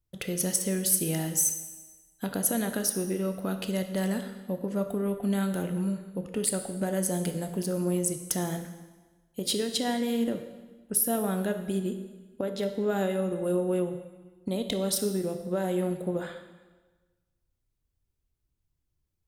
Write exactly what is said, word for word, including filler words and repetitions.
Tweza Celsius. Akasana kasuubirwa okwakira ddala okuva ku Lwokuna nga lumu okutuusa ku bbalaza ng'ennaku z'omwezi ttaano. Ekiro kya leero ku ssaawa nga bbiri wajja kubaayo oluwewowewo naye tewasuubirwa kubaayo nkuba.